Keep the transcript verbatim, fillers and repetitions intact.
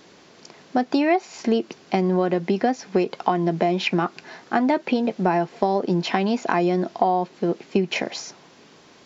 materials slipped and were the biggest weight on the benchmark underpinned by a fall in Chinese iron ore futures